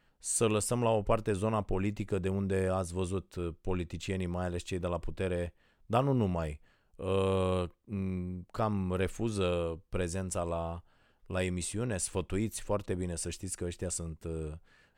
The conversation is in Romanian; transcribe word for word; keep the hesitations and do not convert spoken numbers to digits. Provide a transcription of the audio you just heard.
să lăsăm la o parte zona politică, de unde ați văzut politicienii, mai ales cei de la putere, dar nu numai, cam refuză prezența la, la emisiune, sfătuiți foarte bine, să știți că ăștia sunt